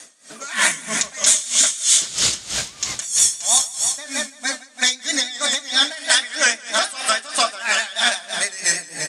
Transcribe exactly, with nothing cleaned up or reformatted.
เพลงขึ้นเนี่ยก็เด็กงานได้เลยทดสอบทดสอบ